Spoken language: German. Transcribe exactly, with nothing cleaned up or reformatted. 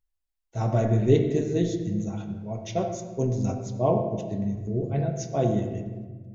Dabei bewegt sie sich in Sachen Wortschatz und Satzbau auf dem Niveau einer Zweijährigen.